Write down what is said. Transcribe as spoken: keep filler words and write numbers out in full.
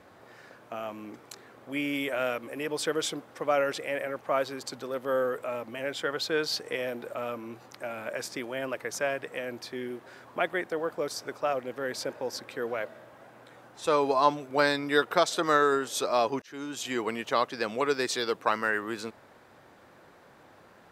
Um, we um, enable service providers and enterprises to deliver uh, managed services and um, uh, S D WAN, like I said, and to migrate their workloads to the cloud in a very simple, secure way. So um, when your customers uh, who choose you, when you talk to them, what do they say their primary reasons?